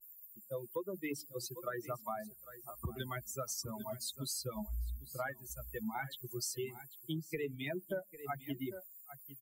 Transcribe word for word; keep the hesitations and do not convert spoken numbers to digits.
Então, toda vez que você toda traz à baila a problematização, a discussão, a discussão, traz essa temática, você incrementa aquele, aquele